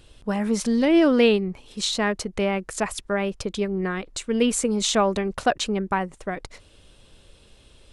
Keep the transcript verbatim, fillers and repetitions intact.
"Where is Leoline?" he shouted the exasperated young knight, releasing his shoulder and clutching him by the throat.